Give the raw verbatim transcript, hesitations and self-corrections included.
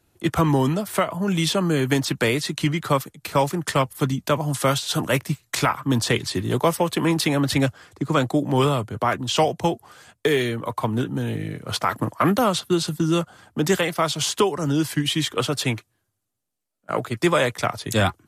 et par måneder, før hun ligesom øh, vendte tilbage til Kiwi Coffin Club, fordi der var hun først sådan rigtig klar mentalt til det. Jeg kan godt forestille mig en ting, at man tænker, det kunne være en god måde at bearbejde min sorg på, øh, og komme ned med og snakke med andre osv. osv. Men det er rent faktisk at stå dernede fysisk, og så tænke, ja, okay, det var jeg ikke klar til. Ja.